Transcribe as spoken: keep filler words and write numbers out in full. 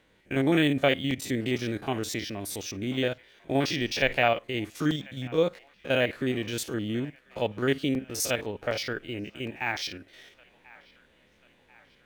And I'm going to invite you to engage in the conversation on social media. I want you to check out a free ebook that I created just for you called Breaking the Cycle of Pressure in, in Action.